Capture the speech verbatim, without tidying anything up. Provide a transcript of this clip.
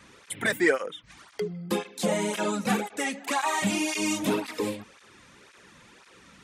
precios. Quiero darte cariño.